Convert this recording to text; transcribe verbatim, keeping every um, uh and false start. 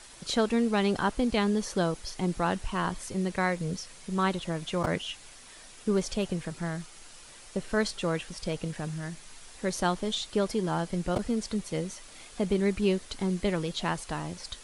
The children running up and down the slopes and broad paths in the gardens reminded her of George, who was taken from her. The first George was taken from her. Her selfish, guilty love in both instances had been rebuked and bitterly chastised.